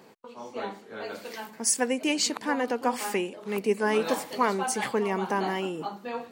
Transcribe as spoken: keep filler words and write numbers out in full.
Os fyddi di eisiau paned o goffi, wnei di ddweud wrth plant i chwilio amdana i.